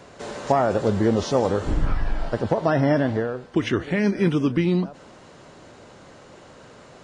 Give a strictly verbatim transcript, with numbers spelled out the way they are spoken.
fire that would be in the cylinder. I can put my hand in here. Put your hand into the beam.